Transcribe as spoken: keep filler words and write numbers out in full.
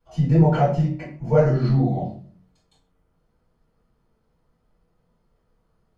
Parti démocratique voit le jour.